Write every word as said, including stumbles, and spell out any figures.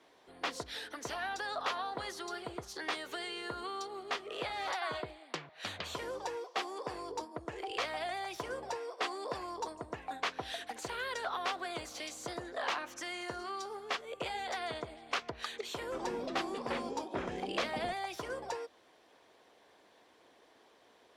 I'm tired of always wishing for you, yeah. You, yeah, you. I'm tired of always chasing after you, yeah. You, yeah, you.